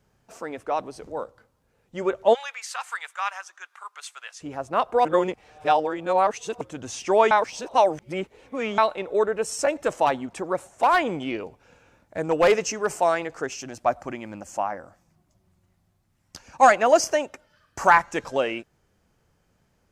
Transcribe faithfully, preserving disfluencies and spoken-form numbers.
suffering if God was at work. You would only be suffering if God has a good purpose for this. He has not brought you to destroy our in order to sanctify you, to refine you. And the way that you refine a Christian is by putting him in the fire. All right, now let's think practically